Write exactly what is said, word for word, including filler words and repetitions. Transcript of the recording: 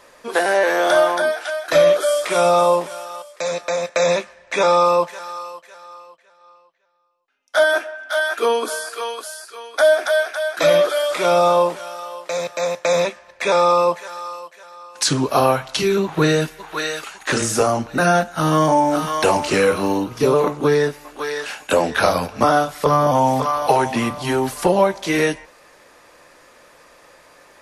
Now, echo, echo, echoes, echo, echo. To argue with, cause I'm not home. Don't care who you're with, don't call my phone. Or did you forget?